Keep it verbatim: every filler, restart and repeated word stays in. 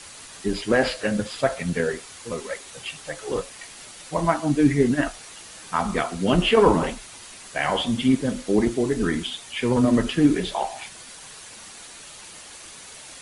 is less than the secondary flow rate. Let's just take a look. What am I going to do here now? I've got one chiller ring, one thousand G F M, forty-four degrees. Chiller number two is off.